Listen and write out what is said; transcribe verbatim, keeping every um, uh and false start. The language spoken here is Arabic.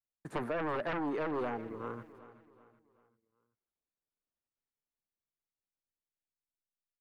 تبقى قوي قوي يعني معاه.